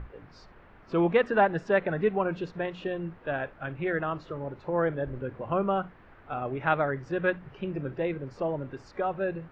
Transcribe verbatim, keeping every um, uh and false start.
So we'll get to that in a second. I did want to just mention that I'm here in Armstrong Auditorium in Edmond, Oklahoma. Uh, we have our exhibit, The Kingdom of David and Solomon Discovered,